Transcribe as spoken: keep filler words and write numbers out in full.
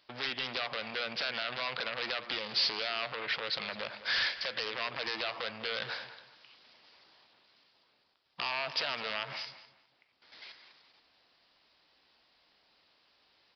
不一定叫馄饨，在南方可能会叫扁食啊，或者说什么的，在北方它就叫馄饨。啊，这样子吗？